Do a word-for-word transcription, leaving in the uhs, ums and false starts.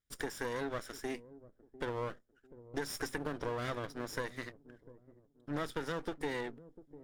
que selvas así, pero de esos que estén controlados, no sé. ¿No has pensado tú que